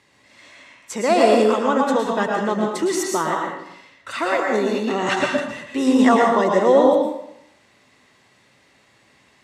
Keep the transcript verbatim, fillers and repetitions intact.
Today, I want to talk about the number two spot, currently uh, being held by the old